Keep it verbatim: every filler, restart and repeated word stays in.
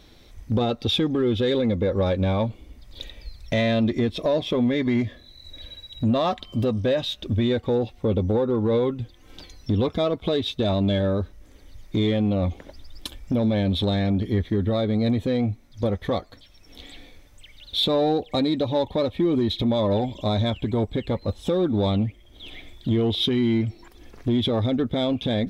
but the Subaru is ailing a bit right now, and it's also maybe not the best vehicle for the border road. You look out of place down there in uh, no man's land if you're driving anything but a truck. So I need to haul quite a few of these tomorrow. I have to go pick up a third one. You'll see these are one hundred pound tanks.